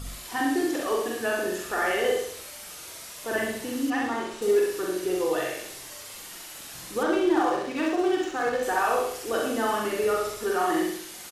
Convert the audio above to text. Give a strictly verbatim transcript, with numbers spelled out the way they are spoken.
Tempted to open it up and try it, but I'm thinking I might save it for the giveaway. Let me know. If you guys want me to try this out, let me know and maybe I'll just put it on